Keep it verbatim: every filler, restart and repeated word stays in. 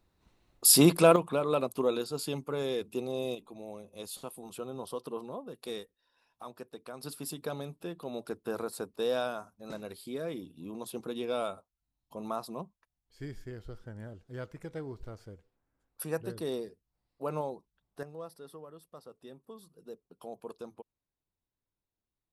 Sí, claro, claro, la naturaleza siempre tiene como esa función en nosotros, ¿no? De que aunque te canses físicamente, como que te resetea en la energía y, y uno siempre llega con más, ¿no? Sí, sí, eso es genial. ¿Y a ti qué te gusta hacer? Fíjate De- que, bueno, tengo hasta eso varios pasatiempos, de, como por temporada.